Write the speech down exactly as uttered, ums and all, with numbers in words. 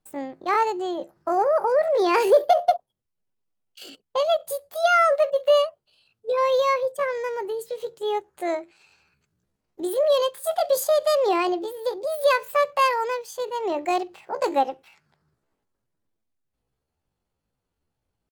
Ya dedi, o olur mu ya? Evet, ciddiye aldı bir de. Yo yo, hiç anlamadı, hiçbir fikri yoktu. Bizim yönetici de bir şey demiyor. Hani biz biz yapsak der, ona bir şey demiyor. Garip. O da garip.